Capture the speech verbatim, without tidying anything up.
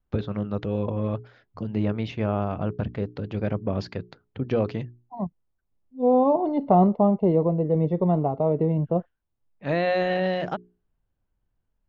Poi sono andato con degli amici a- al parchetto a giocare a basket. Tu giochi? Ah, oh, ogni tanto anche io con degli amici, com'è andata? Avete vinto? Eh,